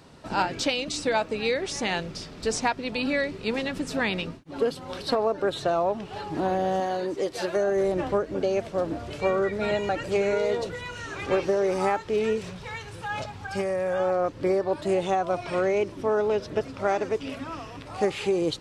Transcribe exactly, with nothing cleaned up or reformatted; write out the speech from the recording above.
Uh, changed throughout the years, and just happy to be here, even if it's raining. Just Priscilla Brissell, and it's a very important day for, for me and my kids. We're very happy to be able to have a parade for Elizabeth Pradovich, because she's